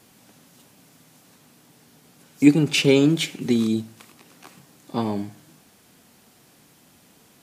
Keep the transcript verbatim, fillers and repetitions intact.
You can change the um,